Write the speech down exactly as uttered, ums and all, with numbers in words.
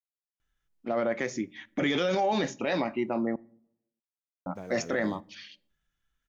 La verdad que sí. Pero yo te tengo un extrema aquí también. Dale, dale, Extrema. dale.